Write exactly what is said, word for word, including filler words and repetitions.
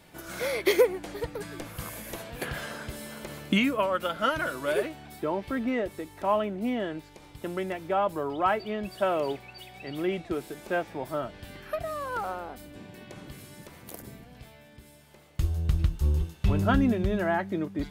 You are the hunter, Ray. Don't forget that calling hens can bring that gobbler right in tow and lead to a successful hunt. When hunting and interacting with these